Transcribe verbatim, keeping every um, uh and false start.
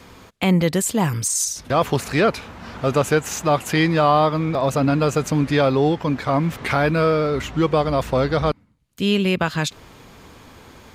Ende des Lärms. Ja, frustriert. Also dass jetzt nach zehn Jahren Auseinandersetzung, Dialog und Kampf keine spürbaren Erfolge hat. Die Lebacher